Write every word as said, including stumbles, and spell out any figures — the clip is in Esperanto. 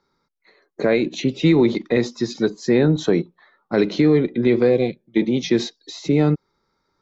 Kaj ĉi tiuj estis la sciencoj, al kiuj li vere dediĉis sian vivon.